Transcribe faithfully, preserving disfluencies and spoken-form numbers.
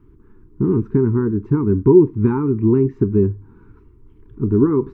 Oh, it's kind of hard to tell. They're both valid lengths of the of the ropes.